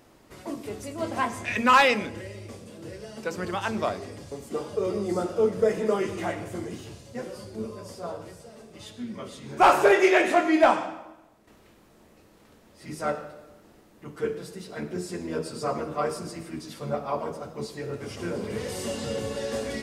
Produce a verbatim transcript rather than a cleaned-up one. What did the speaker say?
Um vierzehn Uhr dreißig. Äh, nein! Das mit dem Anwalt. Sonst noch irgendjemand irgendwelche Neuigkeiten für mich? Ja, das war die Spülmaschine. Was will die denn schon wieder? Sie sagt, du könntest dich ein bisschen mehr zusammenreißen. Sie fühlt sich von der Arbeitsatmosphäre gestört.